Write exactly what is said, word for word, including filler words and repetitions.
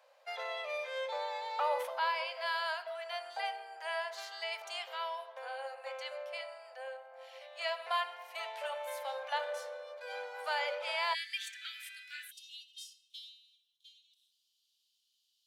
Auf einer grünen Linde schläft die Raupe mit dem Kinde. Ihr Mann fiel plumps vom Blatt, weil er nicht aufgepasst hat.